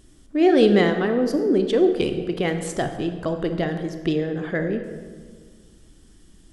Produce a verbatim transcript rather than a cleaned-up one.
"Really, ma'am, I was only joking," began Stuffy, gulping down his beer in a hurry.